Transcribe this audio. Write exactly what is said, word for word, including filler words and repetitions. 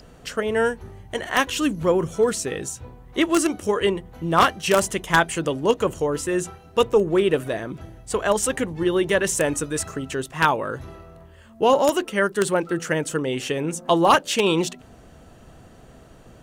trainer and actually rode horses. It was important not just to capture the look of horses, but the weight of them, so Elsa could really get a sense of this creature's power. While all the characters went through transformations, a lot changed